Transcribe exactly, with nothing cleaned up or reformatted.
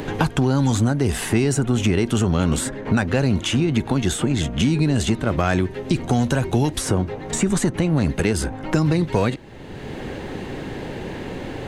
Atuamos na defesa dos direitos humanos, na garantia de condições dignas de trabalho e contra a corrupção. Se você tem uma empresa, também pode...